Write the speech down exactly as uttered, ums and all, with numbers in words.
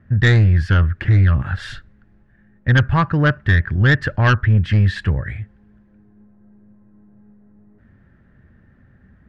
Days of Chaos, an apocalyptic lit R P G story.